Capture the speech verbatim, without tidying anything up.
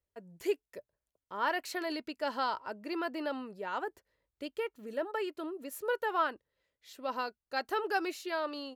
धिक्! आरक्षणलिपिकः अग्रिमदिनं यावत् टिकेट् विलम्बयितुं विस्मृतवान्। श्वः कथं गमिष्यामि?